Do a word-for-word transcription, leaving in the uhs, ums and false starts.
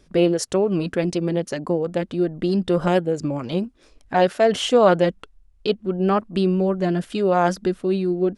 Baylis told me twenty minutes ago that you had been to her this morning. I felt sure that it would not be more than a few hours before you would